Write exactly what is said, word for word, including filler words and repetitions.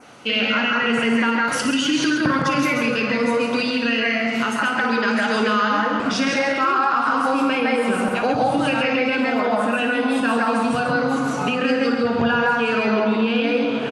a reprezentat sfârșitul procesului de constituire a statului național, jertfa a fost imensă. opt sute de mii de morți răniți au dispărut din rândul populației României.